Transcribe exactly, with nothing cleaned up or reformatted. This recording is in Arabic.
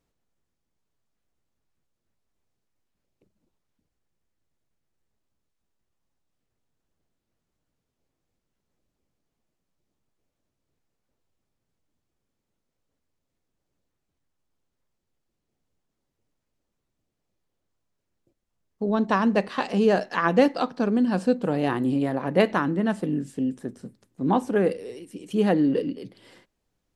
هو انت عندك حق، هي عادات اكتر منها فطرة. يعني هي العادات عندنا في ال- في ال- في في- في مصر في- فيها